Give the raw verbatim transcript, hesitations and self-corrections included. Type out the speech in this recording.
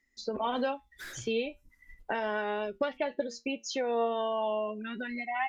questo modo, sì. Uh, qualche altro spizio me lo toglierei.